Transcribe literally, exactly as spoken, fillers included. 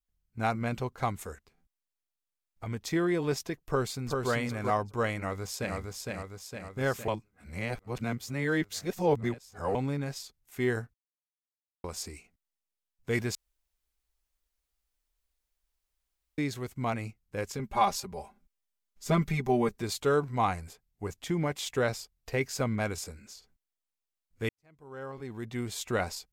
not mental comfort. A materialistic person's, person's brain and our brain are the same. Are the same. Are the same. Therefore, loneliness, fear, jealousy. They deceive with money. That's impossible. Some people with disturbed minds, with too much stress, take some medicines. They temporarily reduce stress,